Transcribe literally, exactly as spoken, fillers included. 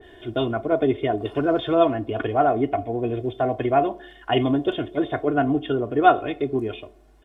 resultado de una prueba pericial, después de habérselo dado a una entidad privada, oye, tampoco que les gusta lo privado, hay momentos en los cuales se acuerdan mucho de lo privado, ¿eh? Qué curioso.